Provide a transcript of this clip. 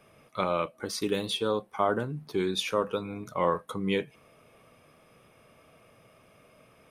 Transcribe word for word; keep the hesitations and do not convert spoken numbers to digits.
a presidential pardon to shorten or commute.